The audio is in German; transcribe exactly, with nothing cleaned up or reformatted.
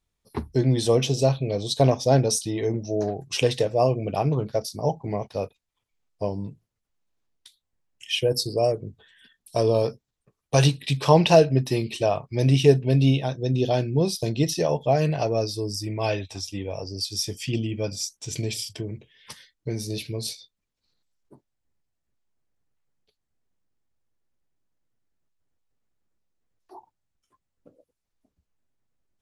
Irgendwie solche Sachen. Also es kann auch sein, dass die irgendwo schlechte Erfahrungen mit anderen Katzen auch gemacht hat. Ähm, schwer zu sagen. Aber weil die, die kommt halt mit denen klar. Wenn die hier, wenn die, wenn die rein muss, dann geht sie auch rein, aber so, sie meidet es lieber. Also es ist ihr viel lieber, das, das nicht zu tun, wenn sie nicht muss.